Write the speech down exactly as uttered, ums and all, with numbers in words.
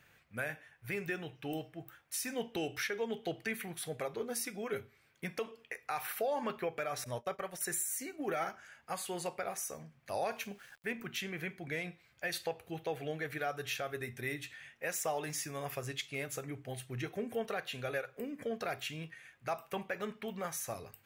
né? Vender no topo. Se no topo, chegou no topo, tem fluxo comprador, não é segura. Então, a forma que o operacional está é para você segurar as suas operações. Tá ótimo? Vem para o time, vem para o game. É stop curto, alvo longo, é virada de chave, é day trade. Essa aula ensinando a fazer de quinhentos a mil pontos por dia com um contratinho, galera. Um contratinho. Estamos pegando tudo na sala.